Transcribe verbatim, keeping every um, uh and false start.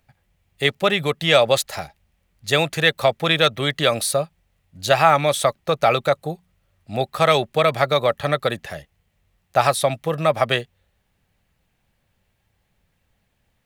ଏପରି ଗୋଟିଏ ଅବସ୍ଥା, ଯେଉଁଥିରେ ଖପୁରିର ଦୁଇଟି ଅଂଶ, ଯାହା ଆମ ଶକ୍ତ ତାଳୁକାକୁ, ମୁଖର ଉପରଭାଗ ଗଠନ କରିଥାଏ, ତାହା ସମ୍ପୂର୍ଣ୍ଣ ଭାବେ